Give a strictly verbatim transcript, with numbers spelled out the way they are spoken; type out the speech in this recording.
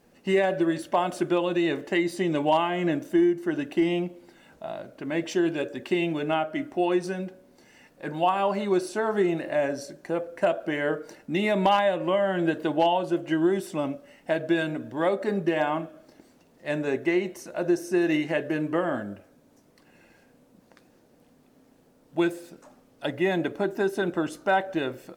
He had the responsibility of tasting the wine and food for the king uh, to make sure that the king would not be poisoned. And while he was serving as cup, cupbearer, Nehemiah learned that the walls of Jerusalem had been broken down and the gates of the city had been burned. With, again, to put this in perspective,